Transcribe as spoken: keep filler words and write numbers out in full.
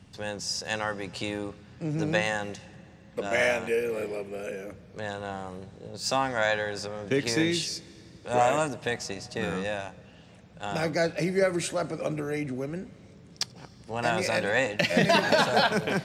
Vince, N R B Q, mm-hmm. the band. The uh, band, yeah, I love that, yeah. And um, songwriters, I'm Pixies? Huge. Uh, right. I love the Pixies too, yeah. yeah. Um, now, guys, have you ever slept with underage women? When any, I was any, underage. Any,